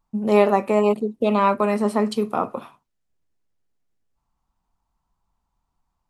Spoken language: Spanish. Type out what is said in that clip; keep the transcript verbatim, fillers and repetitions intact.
De verdad que decepcionada con esa salchipapa.